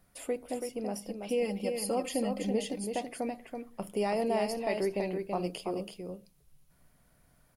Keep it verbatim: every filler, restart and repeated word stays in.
Frequency must appear in the absorption and emission spectrum of the ionized hydrogen molecule.